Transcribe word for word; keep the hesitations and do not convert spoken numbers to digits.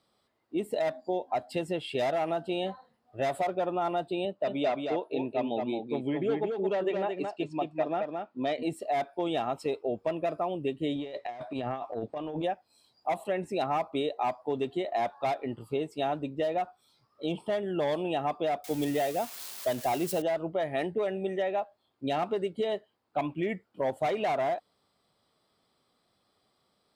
इस ऐप को अच्छे से शेयर आना चाहिए, रेफर करना आना चाहिए, तभी आपको इनकम होगी। तो वीडियो को पूरा देखना, स्किप मत करना। मैं इस ऐप को यहाँ से ओपन करता हूँ। देखिए ये ऐप यहाँ ओपन हो गया। अब फ्रेंड्स यहाँ पे आपको देखिए ऐप का इंटरफेस यहाँ दिख जाएगा। इंस्टेंट लोन यहाँ पे आपको मिल जाएगा पैंतालीस हजार रुपये, हैंड टू हैंड मिल जाएगा। यहाँ पे देखिए कंप्लीट प्रोफाइल आ रहा है।